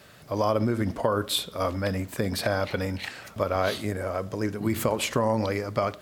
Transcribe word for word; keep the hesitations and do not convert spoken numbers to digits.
A lot of moving parts, uh, many things happening, but I, you know, I believe that we felt strongly about